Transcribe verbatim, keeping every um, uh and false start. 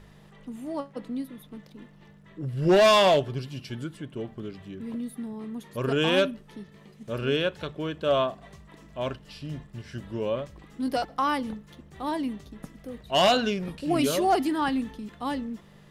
Вот, внизу смотри. Вау, подожди, что это за цветок, подожди. Я не знаю, может это Ред какой-то арчи, нифига. Ну да, аленький, аленький цветочек. Аленький. Ой, еще один аленький, аленький.